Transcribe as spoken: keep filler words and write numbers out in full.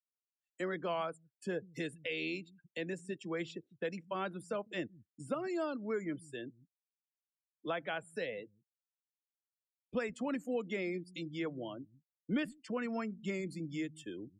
in regards to his age and this situation that he finds himself in. Zion Williamson, like I said, played twenty-four games in year one, missed twenty-one games in year two,